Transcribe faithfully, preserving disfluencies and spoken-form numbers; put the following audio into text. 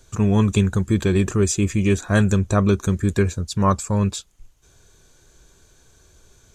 won't gain computer literacy if you just hand them tablet computers and smartphones.